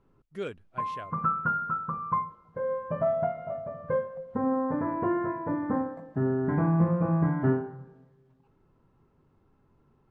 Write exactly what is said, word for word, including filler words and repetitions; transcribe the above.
Good, I shouted.